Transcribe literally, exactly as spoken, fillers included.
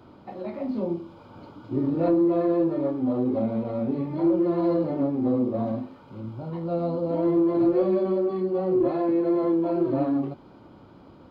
la canzone.